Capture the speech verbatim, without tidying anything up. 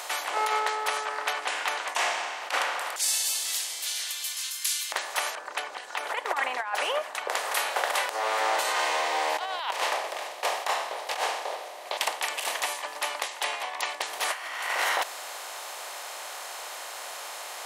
Good morning, Robbie.